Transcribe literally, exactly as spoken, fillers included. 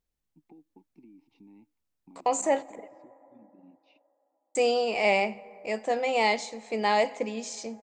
um pouco triste, né? Mas Com certeza. surpreendente. Sim, é. Eu também acho. O final é triste.